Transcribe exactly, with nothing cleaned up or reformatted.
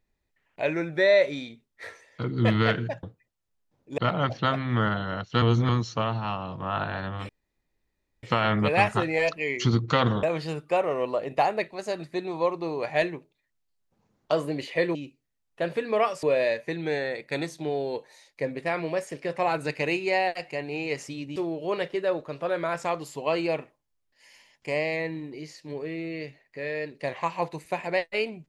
قال له الباقي. الباقي. لا، أفلام أفلام بازل الصراحة ما يعني ما ينفع من ده احسن يا مش اخي. هتتكرر. لا مش هتتكرر والله. انت عندك مثلا فيلم برضو حلو، قصدي مش حلو، كان فيلم رقص وفيلم كان اسمه، كان بتاع ممثل كده طلعت زكريا، كان ايه يا سيدي وغنى كده، وكان طالع معاه سعد الصغير. كان اسمه ايه، كان كان حاحة وتفاحة باين.